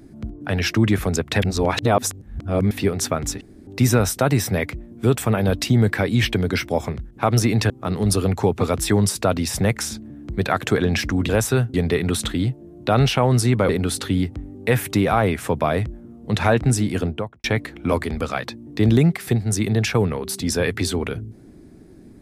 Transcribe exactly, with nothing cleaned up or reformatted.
Eine Studie von September vierundzwanzig. Dieser Study Snack wird von einer Thieme-K I-Stimme gesprochen. Haben Sie Interesse an unseren Kooperations-Study Snacks mit aktuellen Studien in der Industrie? Dann schauen Sie bei der Industrie F D I vorbei und halten Sie Ihren DocCheck-Login bereit. Den Link finden Sie in den Shownotes dieser Episode.